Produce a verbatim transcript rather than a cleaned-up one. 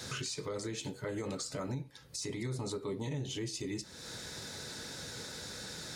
в различных районах страны серьезно затрудняет жизнь сирийских.